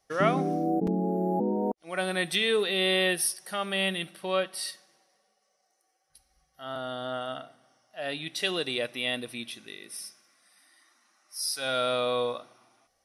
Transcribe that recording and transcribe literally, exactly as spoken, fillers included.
zero. And what I'm going to do is come in and put uh, a utility at the end of each of these. So